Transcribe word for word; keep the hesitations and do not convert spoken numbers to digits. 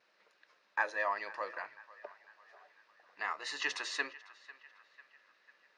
as they are in your program. Now, this is just a simple...